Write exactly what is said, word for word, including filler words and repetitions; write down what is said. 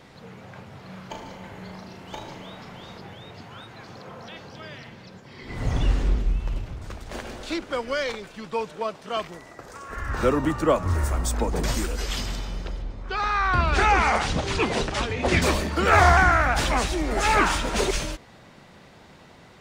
Keep away if you don't want trouble. There'll be trouble if I'm spotted here.